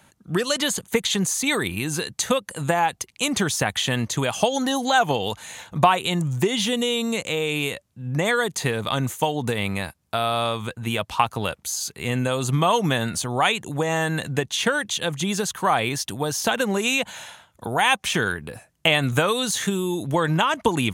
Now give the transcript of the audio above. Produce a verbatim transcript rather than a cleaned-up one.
Religious fiction series took that intersection to a whole new level by envisioning a narrative unfolding of the apocalypse in those moments right when the Church of Jesus Christ was suddenly raptured. And those who were not believers